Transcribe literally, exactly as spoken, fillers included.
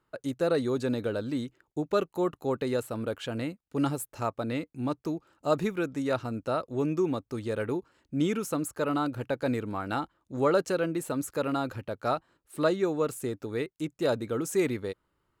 ಇತರ ಯೋಜನೆಗಳಲ್ಲಿ ಉಪರ್ಕೋಟ್ ಕೋಟೆಯ ಸಂರಕ್ಷಣೆ, ಪುನಃಸ್ಥಾಪನೆ ಮತ್ತು ಅಭಿವೃದ್ಧಿಯ ಹಂತ ಒಂದು ಮತ್ತು ಎರಡು, ನೀರು ಸಂಸ್ಕರಣಾ ಘಟಕ ನಿರ್ಮಾಣ, ಒಳಚರಂಡಿ ಸಂಸ್ಕರಣಾ ಘಟಕ, ಫ್ಲೈಓವರ್ ಸೇತುವೆ ಇತ್ಯಾದಿಗಳು ಸೇರಿವೆ.